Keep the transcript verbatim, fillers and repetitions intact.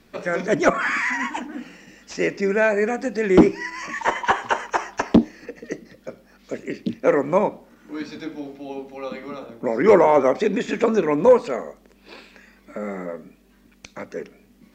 Jangan kanyo. Setiula dirate télé. Renaud. Oui, c'était pour, pour, pour la rigolade. La rigolade, mais c'est un Renaud, ça. Euh, attends.